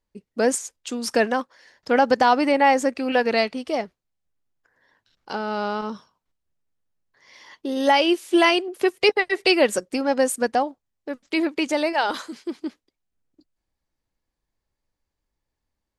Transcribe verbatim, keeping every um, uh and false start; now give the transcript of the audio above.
बस चूज करना। थोड़ा बता भी देना ऐसा क्यों लग रहा है, ठीक है। लाइफ लाइन फिफ्टी फिफ्टी कर सकती हूँ मैं, बस बताओ। फिफ्टी फिफ्टी चलेगा?